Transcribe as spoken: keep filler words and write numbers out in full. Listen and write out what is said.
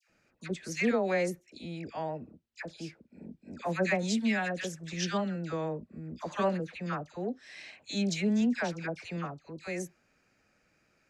byciu zero waste i o takich, o weganizmie, ale też zbliżonym do ochrony klimatu i dziennikarzem dla klimatu. To jest